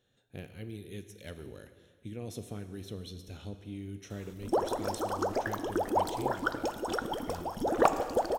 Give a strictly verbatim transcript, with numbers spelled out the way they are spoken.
I mean, it's everywhere. You can also find resources to help you try to make your spouse more attractive by changing that. Um,